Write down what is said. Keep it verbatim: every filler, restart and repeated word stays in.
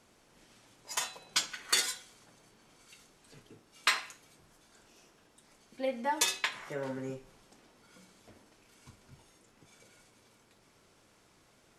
Thank you. Plate daw. Kaya mamani.